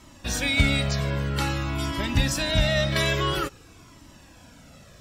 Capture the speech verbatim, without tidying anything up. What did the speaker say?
Sweet and